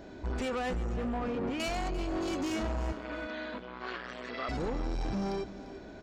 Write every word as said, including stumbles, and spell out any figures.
Ты возьми мой день и неделю свободу.